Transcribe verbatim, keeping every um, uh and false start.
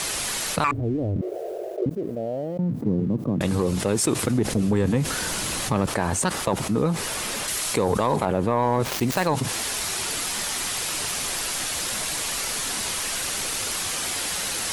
Tao thấy là ví dụ nó kiểu nó còn ảnh hưởng tới sự phân biệt vùng miền ấy, hoặc là cả sắc tộc nữa. Kiểu đó có phải là do chính sách không?